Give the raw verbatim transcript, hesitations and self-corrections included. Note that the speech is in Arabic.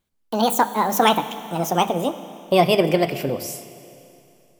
اللي هي سمعتك، يعني سمعتك دي هي هي اللي بتجيب لك الفلوس.